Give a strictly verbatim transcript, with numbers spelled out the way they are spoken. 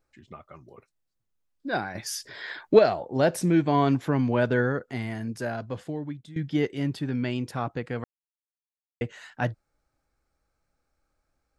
Just knock on wood. Nice. Well, let's move on from weather. And uh, before we do get into the main topic of our day, I